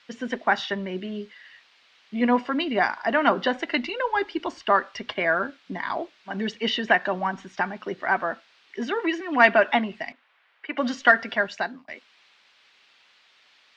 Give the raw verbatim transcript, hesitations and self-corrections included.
this is a question maybe, you know, for media. I don't know. Jessica, do you know why people start to care now when there's issues that go on systemically forever? Is there a reason why about anything people just start to care suddenly?